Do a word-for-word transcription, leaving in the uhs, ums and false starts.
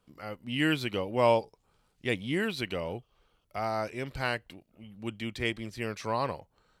uh, years ago. Well, yeah, years ago, uh, Impact would do tapings here in Toronto.